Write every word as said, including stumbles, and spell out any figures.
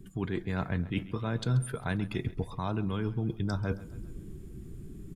wurde er ein Wegbereiter für einige epochale Neuerungen innerhalb